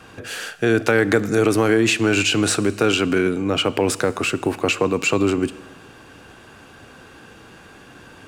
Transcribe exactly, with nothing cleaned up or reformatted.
Tak jak rozmawialiśmy, życzymy sobie też, żeby nasza polska koszykówka szła do przodu, żeby